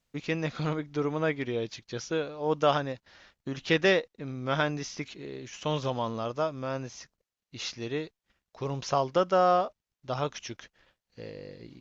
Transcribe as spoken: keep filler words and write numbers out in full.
ülkenin ekonomik durumuna giriyor açıkçası. O da hani ülkede mühendislik e, şu son zamanlarda mühendislik işleri kurumsalda da daha küçük e,